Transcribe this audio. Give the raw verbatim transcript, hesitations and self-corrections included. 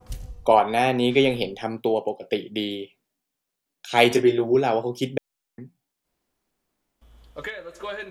ก่อนหน้านี้ก็ยังเห็นทำตัวปกติดีใครจะไปรู้ล่ะว่าเขาคิดแบบนั้น Okay, let's go ahead